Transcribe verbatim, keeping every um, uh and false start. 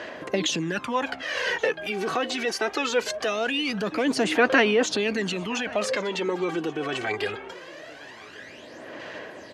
Action Network i wychodzi więc na to, że w teorii do końca świata i jeszcze jeden dzień dłużej Polska będzie mogła wydobywać węgiel.